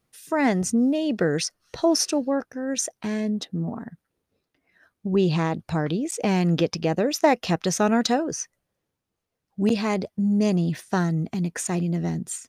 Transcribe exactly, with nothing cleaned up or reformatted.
friends, neighbors, postal workers, and more. We had parties and get-togethers that kept us on our toes. We had many fun and exciting events.